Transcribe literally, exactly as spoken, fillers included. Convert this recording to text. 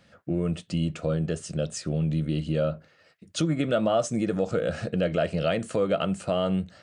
und die tollen Destinationen, die wir hier zugegebenermaßen jede Woche in der gleichen Reihenfolge anfahren.